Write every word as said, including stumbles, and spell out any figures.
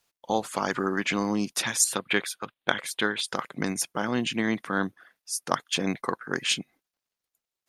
All five were originally test subjects of Baxter Stockman's bioengineering firm, StockGen Corporation.